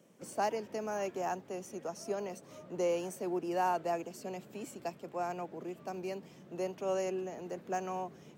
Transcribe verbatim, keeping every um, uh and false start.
Usar el tema de que ante situaciones de inseguridad, de agresiones físicas que puedan ocurrir también dentro del, del plano